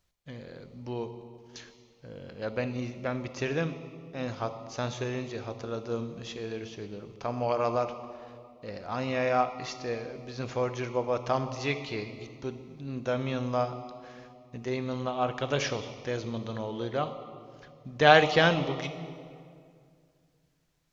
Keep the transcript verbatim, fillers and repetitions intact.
Ee, bu e, ya ben ben bitirdim. En hat, sen söyleyince hatırladığım şeyleri söylüyorum. Tam o aralar e, Anya'ya işte bizim Forger Baba tam diyecek ki git bu Damien'la Damon'la arkadaş ol, Desmond'un oğluyla derken bu